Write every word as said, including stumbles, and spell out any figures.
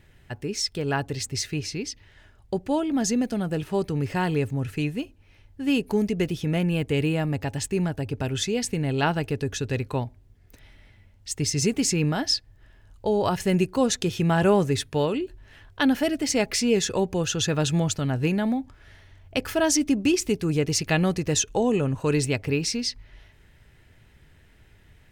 της και λάτρης της φύσης, ο Πολ μαζί με τον αδελφό του Μιχάλη Ευμορφίδη διοικούν την πετυχημένη εταιρεία με καταστήματα και παρουσία στην Ελλάδα και το εξωτερικό. Στη συζήτησή μας, ο αυθεντικός και χυμαρώδης Πολ αναφέρεται σε αξίες όπως ο σεβασμός στον αδύναμο, εκφράζει την πίστη του για τις ικανότητες όλων χωρίς διακρίσεις,